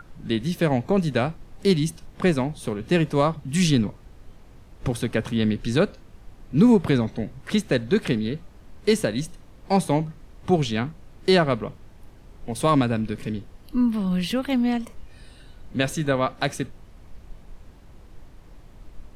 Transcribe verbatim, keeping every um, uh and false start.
les différents candidats et listes présents sur le territoire du Giennois. Pour ce quatrième épisode, nous vous présentons Christelle Decrémier et sa liste Ensemble pour Gien et Arablois. Bonsoir Madame Decrémier. Bonjour Emerald. Merci d'avoir accepté